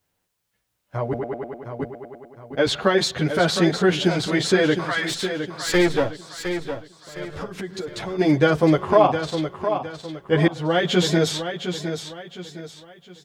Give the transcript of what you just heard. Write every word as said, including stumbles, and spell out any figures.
As Christ-confessing Christians, we say that Christ saved us, saved us, a perfect atoning death on the cross, that His righteousness